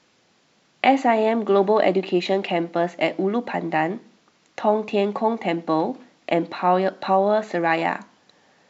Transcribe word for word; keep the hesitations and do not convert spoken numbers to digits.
S I M Global Education Campus at Ulu Pandan Tong Tien Kung Temple and Power Power Seraya